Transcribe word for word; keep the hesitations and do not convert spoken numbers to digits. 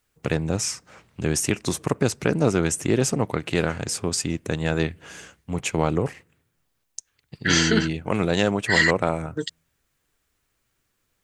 prendas de vestir, tus propias prendas de vestir, eso no cualquiera, eso sí te añade mucho valor y bueno, le añade mucho valor a,